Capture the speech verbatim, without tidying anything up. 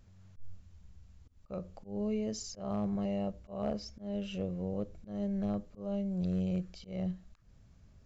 какое самое опасное животное на планете